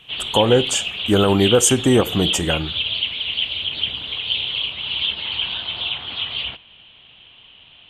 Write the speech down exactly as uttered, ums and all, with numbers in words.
College y en la University of Michigan.